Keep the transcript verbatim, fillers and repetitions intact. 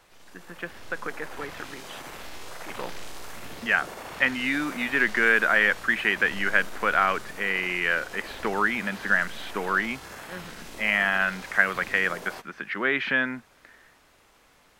This is just the quickest way to reach people. Yeah, and you you did a good. I appreciate that you had put out a a story, an Instagram story, mm-hmm. and kind of was like, hey, like this is the situation.